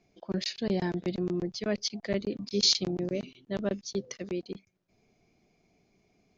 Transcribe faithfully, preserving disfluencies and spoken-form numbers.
ku nshuro ya mbere mu Mujyi wa Kigali byishimiwe n'ababyitabiriye